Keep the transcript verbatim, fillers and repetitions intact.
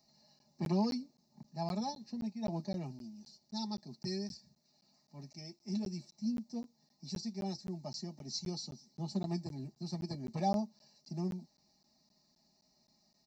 Pero hoy, la verdad, yo me quiero abocar a los niños, nada más que a ustedes, porque es lo distinto, y yo sé que van a hacer un paseo precioso, no solamente en el, no solamente en el Prado, sino en